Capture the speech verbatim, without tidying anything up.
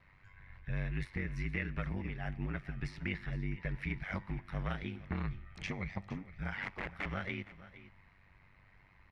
الأستاذ زيدان البرهومي العد منفذ بالسبيخة لتنفيذ حكم قضائي. شو الحكم؟ حكم قضائي